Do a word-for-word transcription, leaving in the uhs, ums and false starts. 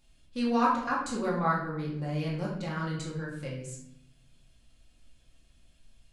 He walked up to where Marguerite lay and looked down into her face.